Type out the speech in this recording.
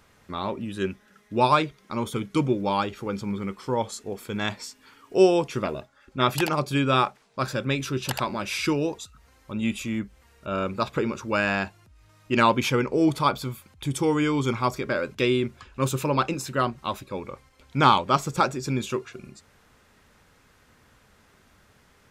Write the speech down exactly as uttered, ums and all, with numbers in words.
out using Y and also double Y for when someone's going to cross or finesse or trivela. Now, if you don't know how to do that, like I said, make sure you check out my shorts on YouTube. Um, that's pretty much where, you know, I'll be showing all types of tutorials and how to get better at the game. And also follow my Instagram, AlfieCoder. Now, that's the tactics and instructions.